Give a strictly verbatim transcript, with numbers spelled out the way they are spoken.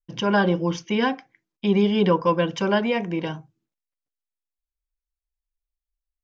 Bertsolari guztiak hiri giroko bertsolariak dira.